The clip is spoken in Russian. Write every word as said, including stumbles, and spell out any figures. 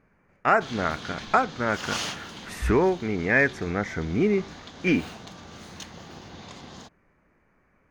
Однако, однако, все меняется в нашем мире, и